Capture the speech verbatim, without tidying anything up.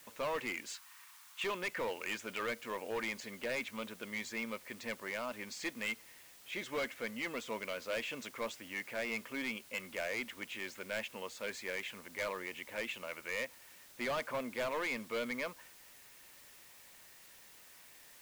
authorities. Jill Nichol is the Director of Audience Engagement at the Museum of Contemporary Art in Sydney. She's worked for numerous organisations across the U K, including Engage, which is the National Association for Gallery Education over there, the Icon Gallery in Birmingham,